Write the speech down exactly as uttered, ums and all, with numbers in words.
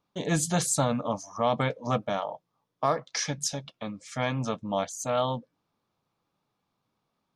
He is the son of Robert Lebel, art critic and friend of Marcel